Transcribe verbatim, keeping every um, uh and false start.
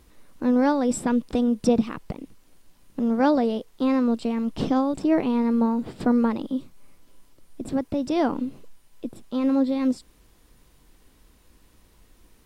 when really something did happen. When really Animal Jam killed your animal for money. It's what they do. It's Animal Jam's